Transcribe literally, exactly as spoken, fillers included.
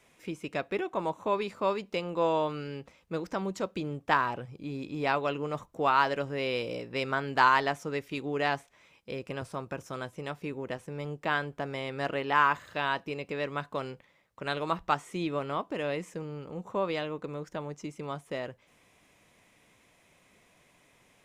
física, pero como hobby, hobby tengo, me gusta mucho pintar y, y hago algunos cuadros de, de mandalas o de figuras eh, que no son personas, sino figuras. Me encanta, me, me relaja, tiene que ver más con, con algo más pasivo, ¿no? Pero es un, un hobby, algo que me gusta muchísimo hacer.